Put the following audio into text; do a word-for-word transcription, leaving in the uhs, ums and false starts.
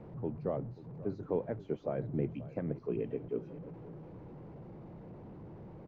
drugs, physical exercise may be chemically addictive.